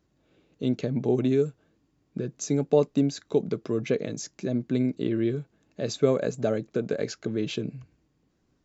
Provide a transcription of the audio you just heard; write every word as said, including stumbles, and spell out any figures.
in Cambodia the Singapore team scoped the project and sampling area as well as directed the excavation